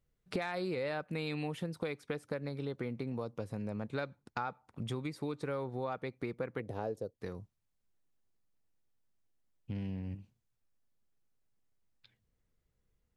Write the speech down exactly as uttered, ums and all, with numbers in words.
क्या ही है, अपने इमोशंस को एक्सप्रेस करने के लिए पेंटिंग बहुत पसंद है। मतलब आप जो भी सोच रहे हो वो आप एक पेपर पे ढाल सकते हो। हम्म।